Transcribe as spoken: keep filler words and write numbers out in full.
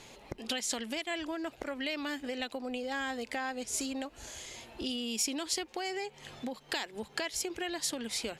resolver algunos problemas de la comunidad, de cada vecino, y si no se puede, buscar, buscar siempre la solución.